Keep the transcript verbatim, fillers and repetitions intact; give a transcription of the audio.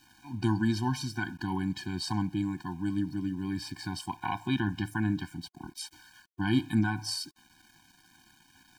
the resources that go into someone being like a really, really, really successful athlete are different in different sports, right? And that's